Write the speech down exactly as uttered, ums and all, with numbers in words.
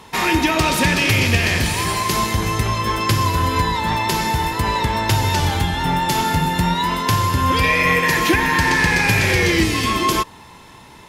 Angelo Sedine.